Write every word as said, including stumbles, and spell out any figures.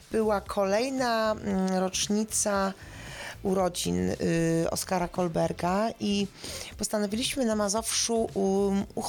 Była kolejna rocznica urodzin Oskara Kolberga i postanowiliśmy na Mazowszu